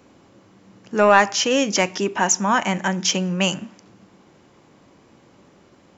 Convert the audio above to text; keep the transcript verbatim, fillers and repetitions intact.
Loh Ah Chee Jacki Passmore and Ng Chee Meng